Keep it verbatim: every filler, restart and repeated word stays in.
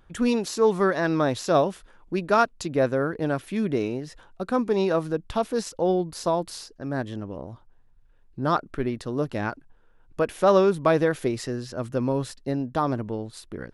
Between Silver and myself, we got together in a few days a company of the toughest old salts imaginable. Not pretty to look at, but fellows by their faces of the most indomitable spirit.